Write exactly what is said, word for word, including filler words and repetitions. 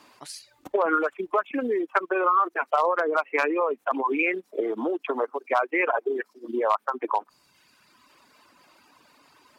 Bueno, la situación de San Pedro Norte hasta ahora, gracias a Dios, estamos bien, eh, mucho mejor que ayer. Ayer fue un día bastante complicado.